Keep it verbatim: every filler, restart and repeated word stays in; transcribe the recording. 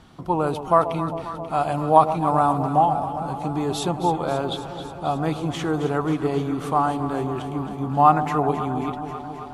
Simple as parking uh, and walking around the mall. It can be as simple as uh, making sure that every day you find uh, you, you, you monitor what you eat.